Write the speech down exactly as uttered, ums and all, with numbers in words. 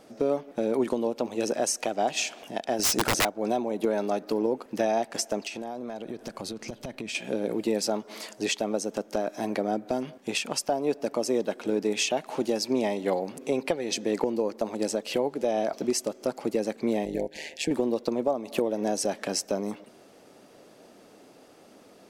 Úgy gondoltam, hogy ez, ez keves, ez igazából nem egy olyan nagy dolog, de elkezdtem csinálni, mert jöttek az ötletek, és úgy érzem, az Isten vezetette engem ebben. És aztán jöttek az érdeklődések, hogy ez milyen jó. Én kevésbé gondoltam, hogy ezek jók, de biztattak, hogy ezek milyen jók. És úgy gondoltam, hogy valamit jó lenne ezzel kezdeni.